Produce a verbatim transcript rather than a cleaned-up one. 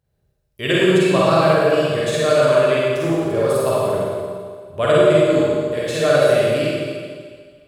ఇడగుంజి మహాగణపతి యక్షగాన మండలి ట్రూప్ వ్యవస్థాపకుడు, బడగుతిట్టు యక్షగాన శైలికి